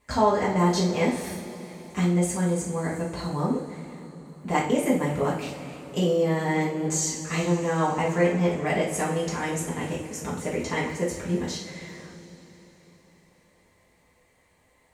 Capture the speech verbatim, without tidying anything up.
called Imagine If, and this one is more of a poem that is in my book, and I don't know, I've written it and read it so many times that I get goosebumps every time because it's pretty much